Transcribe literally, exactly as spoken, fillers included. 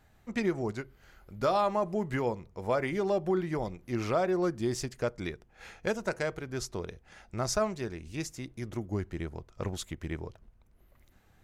В переводе: дама Бубен варила бульон и жарила десять котлет. Это такая предыстория. На самом деле есть и, и другой перевод, русский перевод.